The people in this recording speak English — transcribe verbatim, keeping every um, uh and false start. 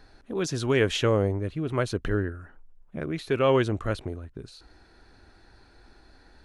It was his way of showing that he was my superior. At least it always impressed me like this.